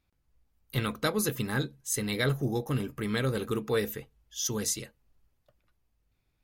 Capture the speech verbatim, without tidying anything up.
En octavos de final, Senegal jugó con el primero del grupo F, Suecia.